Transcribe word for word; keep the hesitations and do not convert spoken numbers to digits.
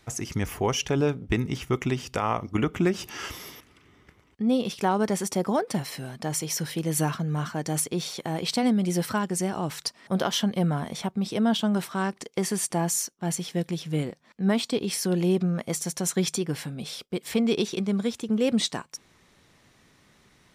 was ich mir vorstelle? Bin ich wirklich da glücklich? Nee, ich glaube, das ist der Grund dafür, dass ich so viele Sachen mache, dass ich, äh, ich stelle mir diese Frage sehr oft und auch schon immer. Ich habe mich immer schon gefragt, ist es das, was ich wirklich will? Möchte ich so leben? Ist das das Richtige für mich? Finde ich in dem richtigen Leben statt?